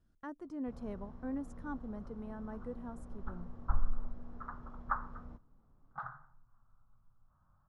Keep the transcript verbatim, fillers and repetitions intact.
At the dinner table, Ernest complimented me on my good housekeeping.